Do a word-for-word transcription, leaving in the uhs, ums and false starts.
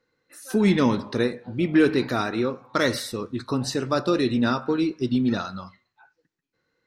Fu inoltre bibliotecario presso il Conservatorio di Napoli e di Milano.